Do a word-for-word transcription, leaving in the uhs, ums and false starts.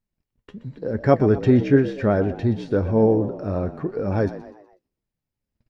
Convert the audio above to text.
a couple of teachers try to teach the whole uh, high